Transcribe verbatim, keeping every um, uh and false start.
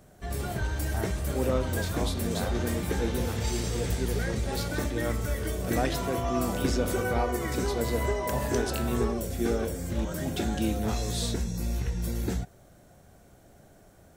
Oder das kostenlose würde mit je nach Wiederkunft ist, der erleichterten dieser Vergabe bzw. Aufenthaltsgenehmigung für die Putin-Gegner aus.